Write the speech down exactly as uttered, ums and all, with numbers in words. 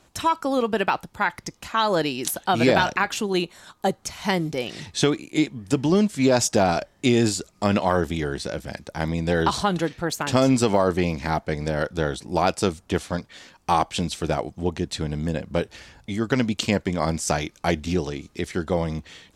talk a little bit about the practicalities of it, yeah. about actually attending. So it, the Balloon Fiesta is an RVer's event. I mean, there's one hundred percent tons of RVing happening there. There's lots of different options for that we'll get to in a minute. But you're going to be camping on site, ideally, if you're going